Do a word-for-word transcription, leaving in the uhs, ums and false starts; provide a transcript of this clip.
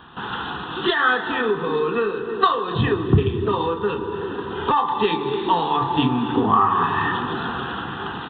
家手何乐，左手提刀乐，国政乌心肝。